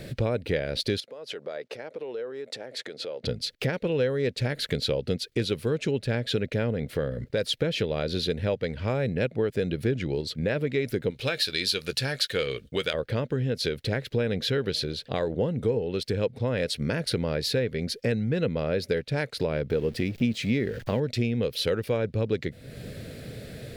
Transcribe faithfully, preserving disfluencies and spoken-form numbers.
Podcast is sponsored by Capital Area Tax Consultants. Capital Area Tax Consultants is a virtual tax and accounting firm that specializes in helping high net worth individuals navigate the complexities of the tax code. With our comprehensive tax planning services, our one goal is to help clients maximize savings and minimize their tax liability each year. Our team of certified public